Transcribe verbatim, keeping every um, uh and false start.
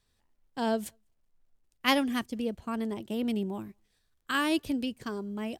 of I don't have to be a pawn in that game anymore. I can become my